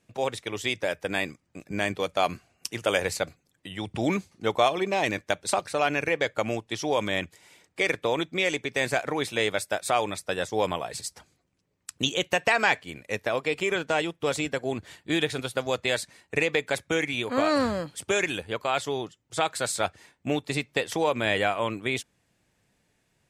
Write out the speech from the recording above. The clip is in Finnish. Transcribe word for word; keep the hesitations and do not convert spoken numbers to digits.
pohdiskelu siitä, että näin, näin tuota, Iltalehdessä jutun, joka oli näin, että saksalainen Rebekka muutti Suomeen, kertoo nyt mielipiteensä ruisleivästä, saunasta ja suomalaisista. Niin että tämäkin, että oikein kirjoitetaan juttua siitä, kun yhdeksäntoistavuotias Rebekka Spörl, joka, mm. Spörl, joka asuu Saksassa, muutti sitten Suomeen ja on viisi